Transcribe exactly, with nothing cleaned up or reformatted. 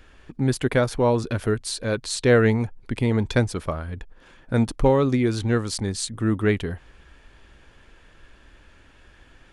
Mister Caswell's efforts at staring became intensified, and poor Leah's nervousness grew greater.